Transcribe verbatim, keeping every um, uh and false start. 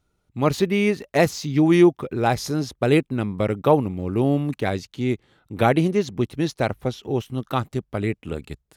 Mercedes S U V یُک licence plate number گوٚو نہٕ معلوم کیٛازِ کہِ گاڑِ ہٕنٛدِس بٕتھمِس طرفس اوس نہٕ کانٛہہ تہِ پلیٹ لٲگِتھ۔